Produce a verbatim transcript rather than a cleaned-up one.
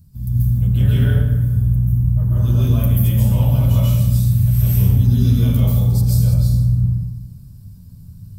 You know, Garrett, I really like you answering all my questions. I feel really good about what was discussed.